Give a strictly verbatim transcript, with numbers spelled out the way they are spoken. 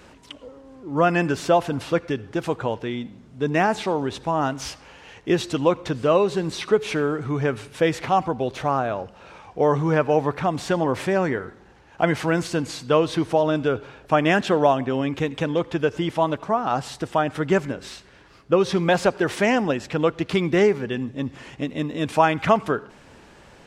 run into self-inflicted difficulty, the natural response is to look to those in Scripture who have faced comparable trial or who have overcome similar failure. I mean, for instance, those who fall into financial wrongdoing can, can look to the thief on the cross to find forgiveness. Those who mess up their families can look to King David and, and, and, and find comfort.